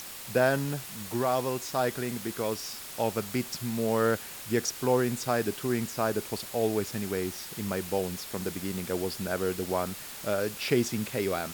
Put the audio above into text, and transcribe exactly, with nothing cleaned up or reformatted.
Then gravel cycling, because of a bit more the exploring side, the touring side, that was always anyways in my bones from the beginning. I was never the one uh, chasing K O M.